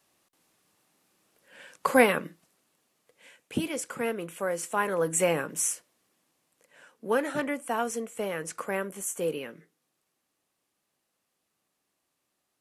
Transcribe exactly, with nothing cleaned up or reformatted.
Cram. Pete is cramming for his final exams. one hundred thousand fans crammed the stadium.